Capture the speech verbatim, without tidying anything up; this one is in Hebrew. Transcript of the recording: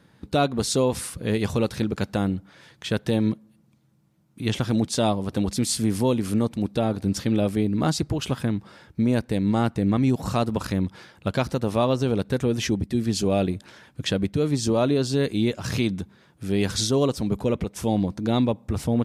מותג בסוף יכול להתחיל בקטן. כשאתם, יש לכם מוצר ואתם רוצים סביבו לבנות מותג, אתם צריכים להבין מה הסיפור שלכם, מי אתם, מה אתם, מה מיוחד בכם. לקח את הדבר הזה ולתת לו איזשהו ביטוי ויזואלי. וכשהביטוי הוויזואלי הזה יהיה אחיד ויחזור על עצמו בכל הפלטפורמות, גם בפלטפורמות